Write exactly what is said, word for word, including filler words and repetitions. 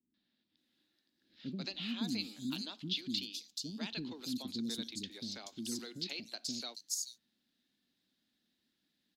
But then having enough duty, radical responsibility to yourself to rotate that self